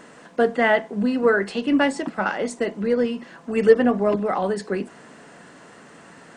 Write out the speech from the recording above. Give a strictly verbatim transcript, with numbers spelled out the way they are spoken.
but that we were taken by surprise, that really we live in a world where all this great